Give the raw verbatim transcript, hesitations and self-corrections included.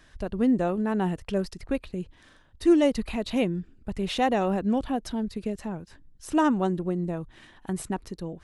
That window, Nana had closed it quickly, too late to catch him, but his shadow had not had time to get out. Slam went the window, and snapped it off.